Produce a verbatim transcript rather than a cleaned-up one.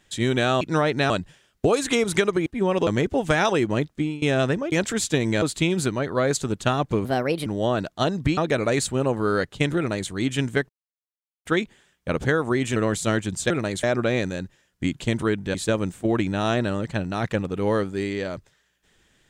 So you now right now, and boys' game is going to be one of the Maple Valley might be uh, they might be interesting. Uh, those teams that might rise to the top of uh, Region One, unbeaten. Got a nice win over uh, Kindred, a nice region victory. Got a pair of region North Sargent a nice Saturday, and then beat Kindred uh, seven forty-nine. Another kind of knock onto the door of the uh,